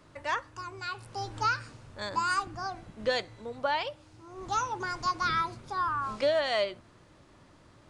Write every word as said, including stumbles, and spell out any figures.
Karnataka. Uh. Good. Good. Mumbai. Mumbai, Maharashtra. Good.